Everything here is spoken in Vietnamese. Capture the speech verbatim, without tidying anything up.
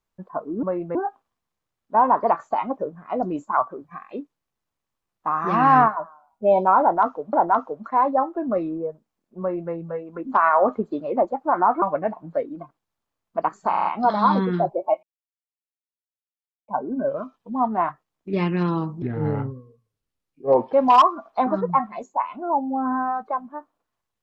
thử mì mì đó là cái đặc sản của Thượng Hải là mì xào Thượng Hải. À, Dạ. nghe nói là nó cũng là nó cũng khá giống với mì mì mì mì mì tàu á, thì chị nghĩ là chắc là nó ngon và nó đậm vị nè. Và đặc sản ở đó thì chúng ta À, sẽ phải thử nữa, đúng không nào? dạ rồi. Dạ. Ừ. Rồi Cái món em có thích ăn hải sản không uh, Trâm ha?